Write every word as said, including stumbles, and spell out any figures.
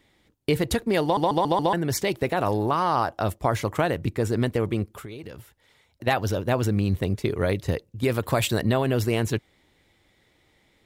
If it took me a long, long, long, long, long the mistake, they got a lot of partial credit because it meant they were being creative. That was a that was a mean thing too, right? To give a question that no one knows the answer